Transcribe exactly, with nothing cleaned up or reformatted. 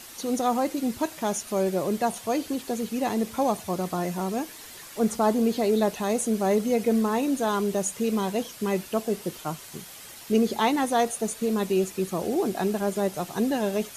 zu unserer heutigen Podcast-Folge. Und da freue ich mich, dass ich wieder eine Powerfrau dabei habe. Und zwar die Michaela Theissen, weil wir gemeinsam das Thema Recht mal doppelt betrachten. Nämlich einerseits das Thema D S G V O und andererseits auch andere Rechts